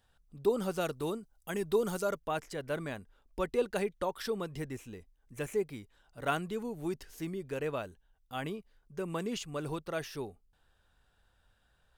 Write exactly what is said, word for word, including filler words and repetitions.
दोन हजार दोन आणि दोन हजार पाचच्या दरम्यान पटेल काही टॉक शोमध्ये दिसले, जसे की रांदेवू वुइथ सिमी गरेवाल आणि द मनीष मल्होत्रा शो.